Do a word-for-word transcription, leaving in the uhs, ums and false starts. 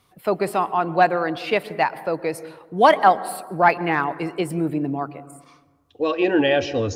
focus on, on weather and shift that focus. What else right now is, is moving the markets? Well, international is